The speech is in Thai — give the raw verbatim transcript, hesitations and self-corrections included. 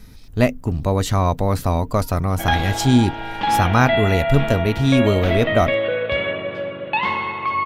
และกลุ่มปวชปวสกศนสายอาชีพสามารถดูรายละเอียดเพิ่มเติมได้ที่ ดับเบิลยู ดับเบิลยู ดับเบิลยู ดอท